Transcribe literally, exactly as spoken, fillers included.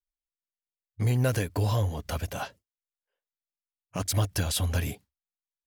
みんなでご飯を食べた。集まって遊んだり、